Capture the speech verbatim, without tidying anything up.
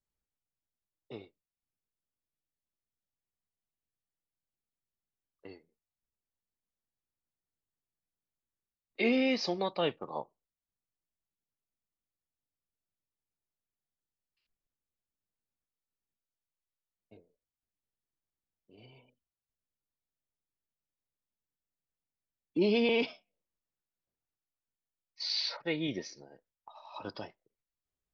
ええ、ええ。ええ、そんなタイプが。ええ、ええ、ええ、それいいですね。春タイプ。